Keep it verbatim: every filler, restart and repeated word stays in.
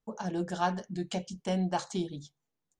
A le grade de capitaine d'artillerie.